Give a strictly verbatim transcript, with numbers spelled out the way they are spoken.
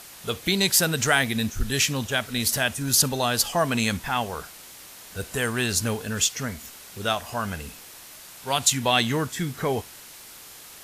The phoenix and the dragon in traditional Japanese tattoos symbolize harmony and power. That there is no inner strength without harmony. Brought to you by your two co